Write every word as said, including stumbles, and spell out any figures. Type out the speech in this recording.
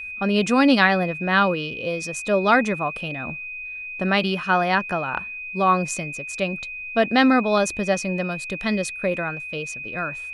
On the adjoining island of Maui is a still larger volcano, the mighty Haleakala, long since extinct, but memorable as possessing the most stupendous crater on the face of the Earth.